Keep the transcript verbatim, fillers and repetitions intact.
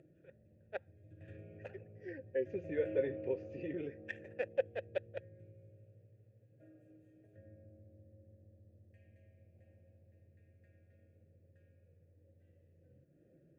Eso sí va a estar imposible.